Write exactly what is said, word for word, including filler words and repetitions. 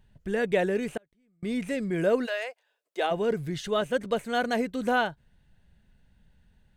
आपल्या गॅलरीसाठी मी जे मिळवलंय त्यावर विश्वासच बसणार नाही तुझा!